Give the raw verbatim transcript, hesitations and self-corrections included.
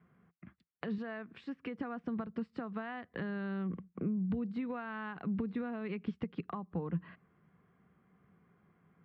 że wszystkie ciała są wartościowe, budziła, budziła jakiś taki opór.